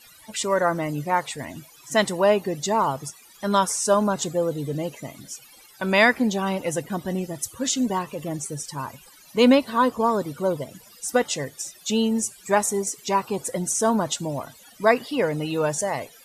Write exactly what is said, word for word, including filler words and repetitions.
offshored our manufacturing, sent away good jobs, and lost so much ability to make things. American Giant is a company that's pushing back against this tide. They make high-quality clothing, sweatshirts, jeans, dresses, jackets, and so much more, right here in the U S A.